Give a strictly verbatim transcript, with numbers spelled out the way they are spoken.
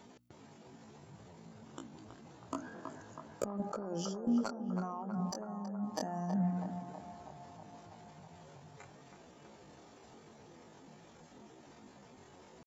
Покажи канал Т Н Т.